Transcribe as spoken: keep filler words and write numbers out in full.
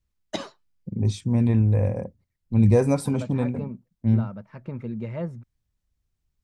مش من ال من الجهاز نفسه، انا مش من ال... بتحكم، لا مم. بتحكم في الجهاز